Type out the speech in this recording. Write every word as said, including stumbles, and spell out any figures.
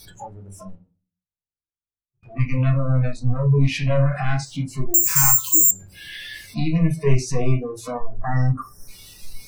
over the phone. You can never realize nobody should ever ask you for your password, even if they say they're from a bank